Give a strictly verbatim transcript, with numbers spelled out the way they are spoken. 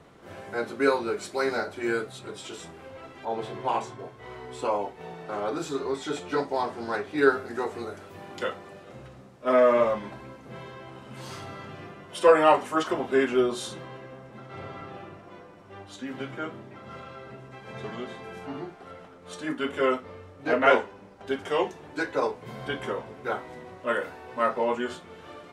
And to be able to explain that to you, it's, it's just almost impossible. So uh, this is, let's just jump on from right here and go from there. Okay. Um, starting off the first couple pages, Steve Ditka? Is that what it is? Mm-hmm. Steve Ditka. Ditko. Ditko? Ditko. Ditko. Yeah. Okay. My apologies.